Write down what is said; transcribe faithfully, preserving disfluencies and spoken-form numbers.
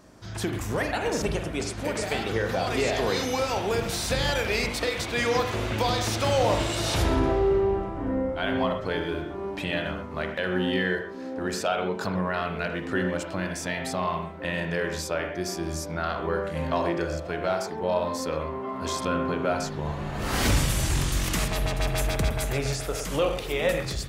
To great. I don't even think you have to be a sports fan to hear about this yeah. story. You will. Linsanity takes New York by storm. I didn't want to play the piano. Like every year, the recital would come around and I'd be pretty much playing the same song. And they were just like, this is not working. All he does is play basketball, so let's just let him play basketball. And he's just this little kid. It's just